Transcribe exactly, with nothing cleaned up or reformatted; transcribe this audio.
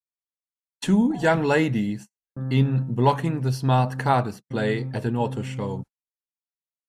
Two young ladies in blocking the smart car display at an auto show.